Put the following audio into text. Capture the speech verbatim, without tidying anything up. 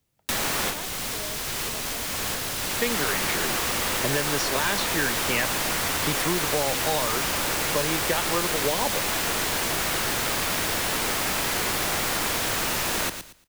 Finger injury. And then this last year in camp, he threw the ball hard, but he got rid of the wobble.